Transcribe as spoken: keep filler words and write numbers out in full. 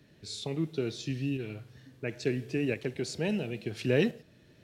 Sans doute suivi l'actualité il y a quelques semaines avec Philae.